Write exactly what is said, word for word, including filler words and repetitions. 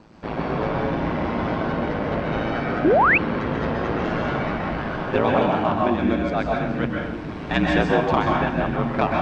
There are one and a half million motorcycles in Britain, and several times that number of cars.